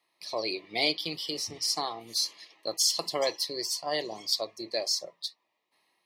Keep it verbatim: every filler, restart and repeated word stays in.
making hissing sounds that stuttered to the silence of the desert.